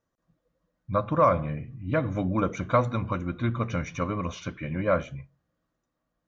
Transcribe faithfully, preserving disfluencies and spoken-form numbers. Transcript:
Naturalnie, jak w ogóle przy każdym choćby tylko częściowym rozszczepieniu jaźni